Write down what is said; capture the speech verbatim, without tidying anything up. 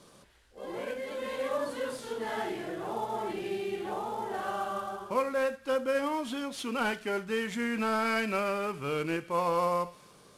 Olette beonzur sunakel dejunain venez pas.